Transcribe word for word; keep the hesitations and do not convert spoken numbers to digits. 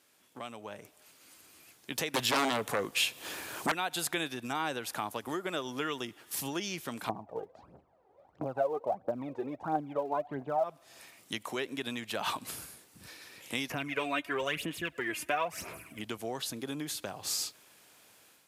run away. You take the Jonah approach. We're not just going to deny there's conflict. We're going to literally flee from conflict. What does that look like? That means anytime you don't like your job, you quit and get a new job. Anytime you don't like your relationship or your spouse, you divorce and get a new spouse.